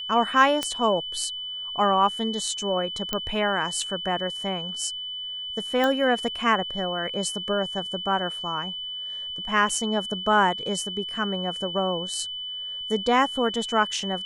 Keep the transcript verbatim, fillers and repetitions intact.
Our highest hopes are often destroyed to prepare us for better things. The failure of the caterpillar is the birth of the butterfly. The passing of the bud is the becoming of the rose. The death or destruction of